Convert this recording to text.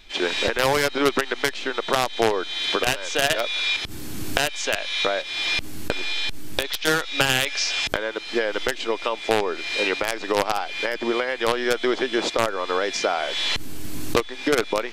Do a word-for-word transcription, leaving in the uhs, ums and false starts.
And then all we have to do is bring the mixture and the prop forward. For the That's set. Yep. That's set. Right. And mixture, mags. And then the, yeah, the mixture will come forward and your mags will go hot. And after we land, all you got to do is hit your starter on the right side. Looking good, buddy.